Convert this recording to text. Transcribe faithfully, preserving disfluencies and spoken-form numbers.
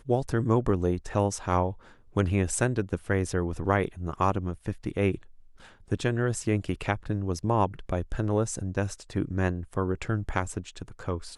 Walter Moberly tells how, when he ascended the Fraser with Wright in the autumn of fifty-eight, the generous Yankee captain was mobbed by penniless and destitute men for return passage to the coast.